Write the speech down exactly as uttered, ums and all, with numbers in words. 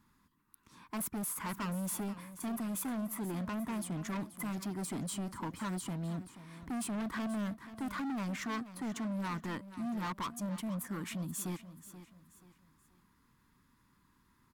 S B S 采访了一些将在下一次联邦大选中在这个选区投票的选民，并询问他们对他们来说最重要的医疗保健政策是哪些。